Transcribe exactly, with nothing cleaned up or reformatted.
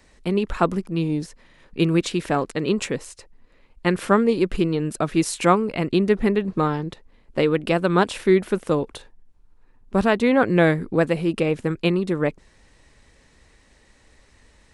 any public news in which he felt an interest, and from the opinions of his strong and independent mind they would gather much food for thought. But I do not know whether he gave them any direct